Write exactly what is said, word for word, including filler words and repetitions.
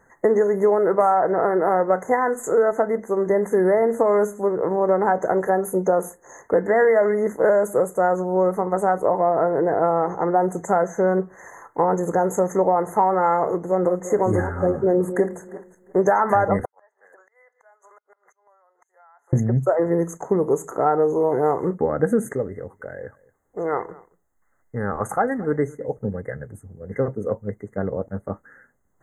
in die Region über, äh, über Cairns äh, verliebt, so im Daintree Rainforest, wo, wo dann halt angrenzend das Great Barrier Reef ist, ist da sowohl vom Wasser als auch äh, äh, am Land total schön und diese ganze Flora und Fauna, besondere Tiere und ja. so, die es gibt. Und da haben wir halt auch es gibt da irgendwie nichts Cooleres gerade so, ja. Boah, das ist, glaube ich, auch geil. Ja. Ja, Australien würde ich auch nochmal gerne besuchen, weil ich glaube, das ist auch ein richtig geiler Ort einfach.